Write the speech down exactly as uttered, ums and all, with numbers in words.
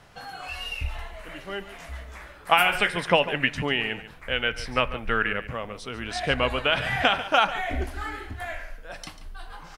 In between? Uh, this next one's called In Between, and it's nothing dirty, I promise. We just came up with that.